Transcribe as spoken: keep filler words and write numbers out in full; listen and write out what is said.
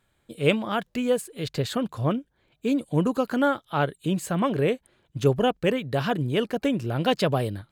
ᱮᱢ ᱟᱨ T S station ᱠᱷᱚᱱ ᱤᱧ ᱩᱰᱩᱠ ᱟᱠᱟᱱᱟ ᱟᱨ ᱤᱧ ᱥᱟᱢᱟᱝ ᱨᱮ ᱡᱚᱵᱽᱨᱟ ᱯᱮᱨᱮᱡ ᱰᱟᱦᱟᱨ ᱧᱮᱞ ᱠᱟᱛᱮᱧ ᱞᱟᱸᱜᱟ ᱪᱟᱵᱟᱭᱮᱱᱟ ᱾